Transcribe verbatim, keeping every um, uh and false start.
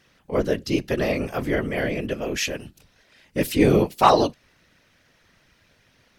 or the deepening of your Marian devotion. If you follow